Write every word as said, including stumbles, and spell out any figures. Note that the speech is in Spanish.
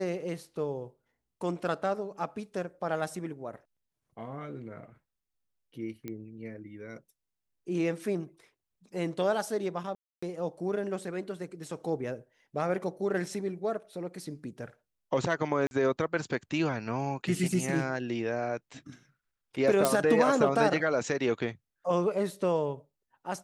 esto contratado a Peter para la Civil War. ¡Hala! ¡Qué genialidad! Y en fin, en toda la serie vas a ver que ocurren los eventos de, de Sokovia. Vas a ver que ocurre el Civil War, solo que sin Peter. O sea, como desde otra perspectiva, ¿no? ¡Qué sí, sí, genialidad! Sí, sí. ¿Y Pero, hasta, o sea, dónde, tú vas a hasta notar, dónde llega la serie o qué? O esto, hasta